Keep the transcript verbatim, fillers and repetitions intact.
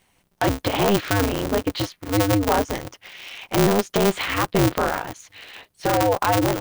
a day for me. Like, it just really wasn't. And those days happen for us. So I went